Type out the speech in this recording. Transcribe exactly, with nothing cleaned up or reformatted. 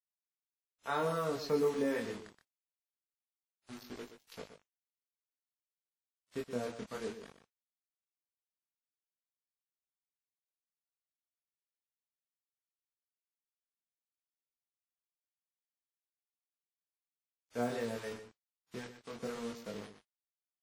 Ah, son doble L. ¿Qué tal te parece? Dale, dale. Tienes que contarme más tarde.